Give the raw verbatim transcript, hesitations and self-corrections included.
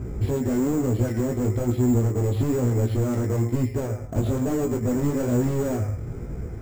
seis a uno, ya que otros están siendo reconocidos en la ciudad de Reconquista, a soldados que perdieron la vida